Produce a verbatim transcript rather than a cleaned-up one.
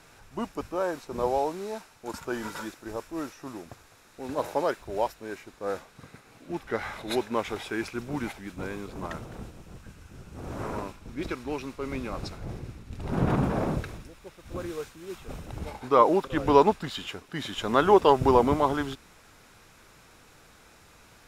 Мы пытаемся на волне, вот стоим здесь, приготовить шулем. У нас фонарь классный, я считаю. Утка, вот наша вся, если будет видно, я не знаю. Ветер должен поменяться. Ну, то, что творилось вечер. Да, утки было, ну, тысяча, тысяча. Налетов было, мы могли взять.